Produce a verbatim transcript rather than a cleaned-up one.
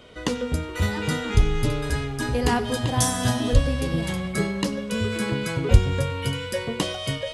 Ila Putra Multimedia.